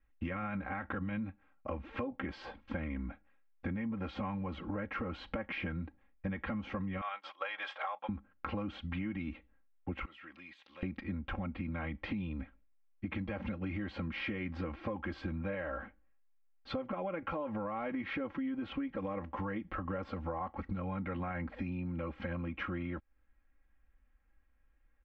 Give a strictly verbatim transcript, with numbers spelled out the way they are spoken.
Jan Ackerman of Focus fame. The name of the song was Retrospection, and it comes from Jan's latest album, Close Beauty, which was released late in twenty nineteen. You can definitely hear some shades of Focus in there. So I've got what I call a variety show for you this week. A lot of great progressive rock with no underlying theme, no family tree.